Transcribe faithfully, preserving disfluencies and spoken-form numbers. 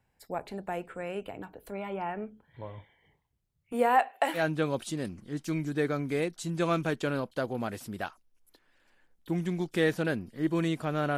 So worked in a bakery, getting up at three a.m. Wow. Yeah. 안정 없이는 일중주대 관계에 진정한 발전은 없다고 말했습니다. 동중국해에서는 일본이 관할하는